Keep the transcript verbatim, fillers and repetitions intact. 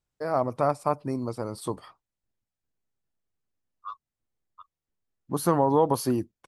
ايه عملتها الساعة اتنين مثلا الصبح. بص الموضوع بسيط.